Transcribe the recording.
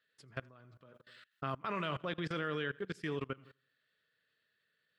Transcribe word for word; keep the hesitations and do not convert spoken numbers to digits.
some headlines. But um, I don't know. Like we said earlier, good to see a little bit